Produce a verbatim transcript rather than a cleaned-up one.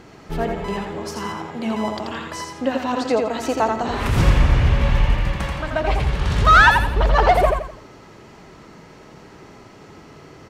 Fadil diagnosa pneumotoraks. Udah harus dioperasi, Tante. Mas Bagas! Mas! Mas Bagas!